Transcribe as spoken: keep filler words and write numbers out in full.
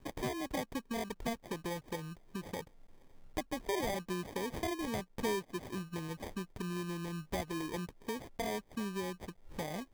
I neglected my departure, dear friend, he said. But before I do so, shall we not close this evening of sweet communion and brotherly intercourse by a few words of prayer?